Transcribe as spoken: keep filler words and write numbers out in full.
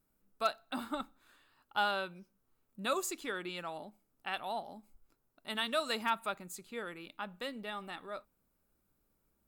But um, no security at all, at all. And I know they have fucking security. I've been down that road.